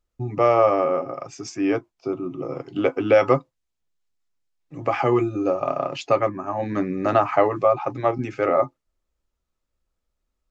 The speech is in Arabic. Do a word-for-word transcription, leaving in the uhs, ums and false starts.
بقى أساسيات الل- اللعبة، وبحاول أشتغل معاهم إن أنا أحاول بقى لحد ما أبني فرقة.